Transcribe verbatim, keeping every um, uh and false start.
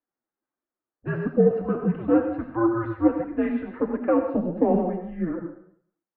This ultimately led to Berger's resignation from the council the following year.